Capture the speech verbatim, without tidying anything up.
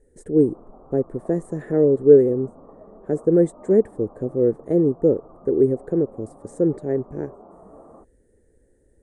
Next Week by Professor Harold Williams has the most dreadful cover of any book that we have come across for some time past.